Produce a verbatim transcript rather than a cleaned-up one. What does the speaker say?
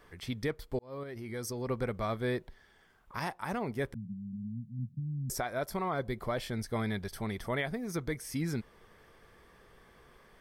He dips below it. He goes a little bit above it. I, I don't get that. That's one of my big questions going into twenty twenty. I think this is a big season.